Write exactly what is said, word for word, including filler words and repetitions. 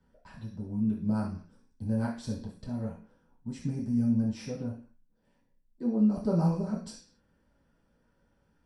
added the wounded man in an accent of terror, which made the young men shudder. "You will not allow that?"